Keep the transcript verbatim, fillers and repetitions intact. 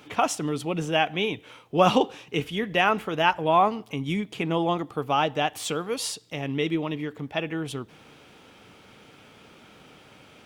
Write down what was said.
customers. What does that mean? Well, if you're down for that long and you can no longer provide that service, and maybe one of your competitors or